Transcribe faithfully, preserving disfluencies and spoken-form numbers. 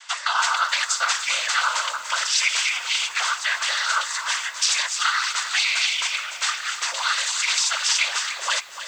Just like me, wanna see some shit.